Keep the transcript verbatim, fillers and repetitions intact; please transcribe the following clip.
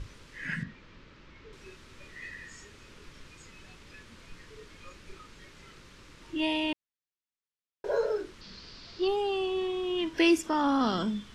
Yay! Yay! Baseball!